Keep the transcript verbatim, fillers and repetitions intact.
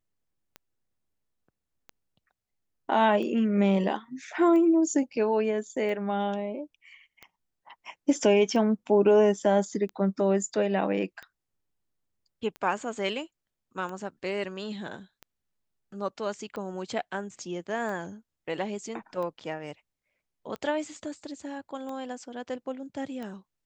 Ay, Mela, ay, no sé qué voy a hacer, mae. Estoy hecha un puro desastre con todo esto de la beca. ¿Qué pasa, Cele? Vamos a ver, mija. Noto así como mucha ansiedad. Relájese un toque, a ver. ¿Otra vez está estresada con lo de las horas del voluntariado?